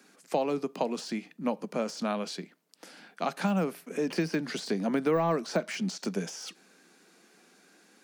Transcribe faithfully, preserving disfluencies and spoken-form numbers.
follow the policy, not the personality. I kind of, it is interesting. I mean, there are exceptions to this.